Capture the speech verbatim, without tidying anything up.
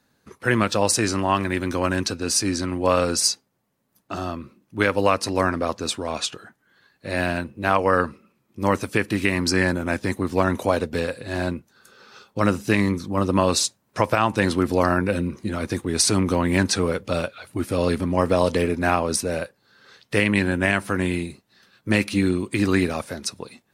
pretty much all season long and even going into this season was um, we have a lot to learn about this roster. And now we're north of fifty games in, and I think we've learned quite a bit. And one of the things, one of the most profound things we've learned, and, you know, I think we assumed going into it, but we feel even more validated now, is that Damian and Anthony make you elite offensively.